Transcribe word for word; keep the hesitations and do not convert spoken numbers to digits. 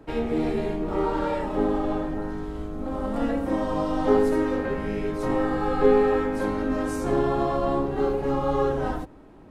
In my heart, my thoughts will return to the sound of your laughter.